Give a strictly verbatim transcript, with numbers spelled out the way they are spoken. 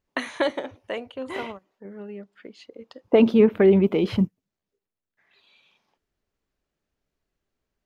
Thank you so much. I really appreciate it. Thank you for the invitation.